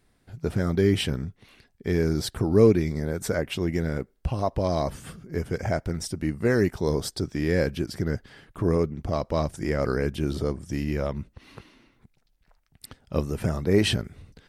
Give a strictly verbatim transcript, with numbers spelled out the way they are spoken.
the foundation is corroding, and it's actually going to pop off. If it happens to be very close to the edge, it's going to corrode and pop off the outer edges of the um, of the foundation.